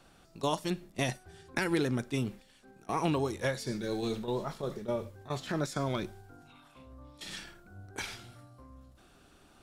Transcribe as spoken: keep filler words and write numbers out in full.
Golfing? Eh, not really my thing. I don't know what accent that was, bro. I fucked it up. I was trying to sound like